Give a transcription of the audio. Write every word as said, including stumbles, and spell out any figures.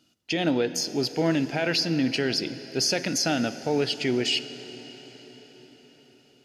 Janowitz was born in Paterson, New Jersey, the second son of Polish-Jewish